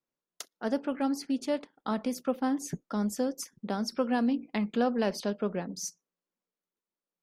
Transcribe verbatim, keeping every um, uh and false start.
Other programs featured artist profiles, concerts, dance programming, and club lifestyle programs.